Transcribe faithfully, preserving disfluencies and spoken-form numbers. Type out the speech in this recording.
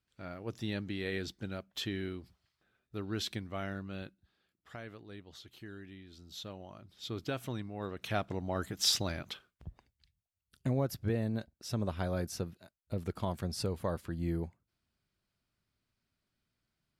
uh, what the M B A has been up to, the risk environment, private label securities, and so on. So it's definitely more of a capital market slant. And what's been some of the highlights of, of the conference so far for you?